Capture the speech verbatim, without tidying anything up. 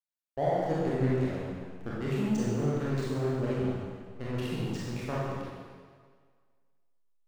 All have been rebuilt, provisions and military store laden, and machines constructed.